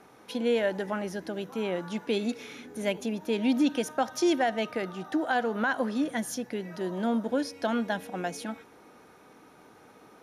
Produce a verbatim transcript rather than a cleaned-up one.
Filer devant les autorités du pays, des activités ludiques et sportives avec du tuaro maohi ainsi que de nombreux stands d'information.